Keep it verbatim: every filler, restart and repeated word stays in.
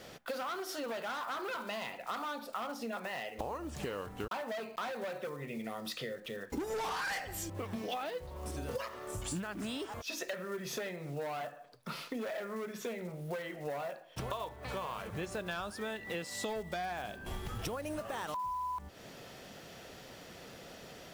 Because honestly, like, I, I'm not mad. I'm honestly not mad. Arms character? I like I like that we're getting an Arms character. What? What? What? Not me? It's just everybody saying what? Yeah, everybody's saying, wait, what? Oh, God. This announcement is so bad. Joining the battle.